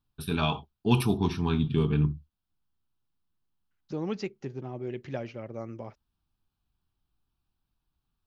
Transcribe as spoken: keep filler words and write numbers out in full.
Mesela o çok hoşuma gidiyor benim. Canımı çektirdin abi böyle plajlardan